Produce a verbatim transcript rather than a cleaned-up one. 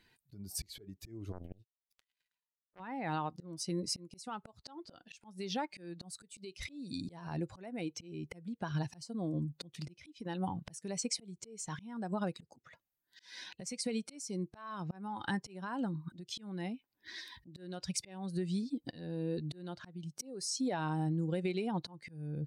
de notre sexualité aujourd'hui? Ouais, alors bon, c'est une, c'est une question importante. Je pense déjà que dans ce que tu décris, il y a, le problème a été établi par la façon dont, dont tu le décris finalement. Parce que la sexualité, ça n'a rien à voir avec le couple. La sexualité, c'est une part vraiment intégrale de qui on est, de notre expérience de vie, euh, de notre habilité aussi à nous révéler en tant que,